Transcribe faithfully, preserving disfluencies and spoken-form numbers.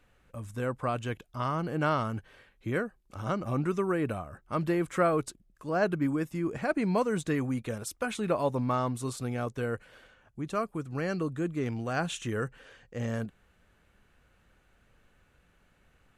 of their project On and On here on Under the Radar. I'm Dave Trout. Glad to be with you. Happy Mother's Day weekend, especially to all the moms listening out there. We talked with Randall Goodgame last year, and